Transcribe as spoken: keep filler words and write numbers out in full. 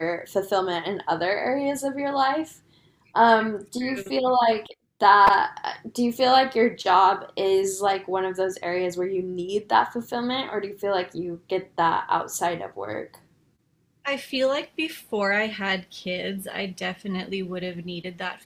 fulfillment in other areas of your life. Um, do you feel like that, do you feel like your job is like one of those areas where you need that fulfillment, or do you feel like you get that outside of work? I feel like before I had kids, I definitely would have needed that